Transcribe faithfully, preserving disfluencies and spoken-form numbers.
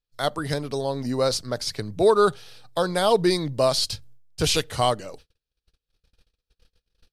apprehended along the U S Mexican border are now being bused to Chicago.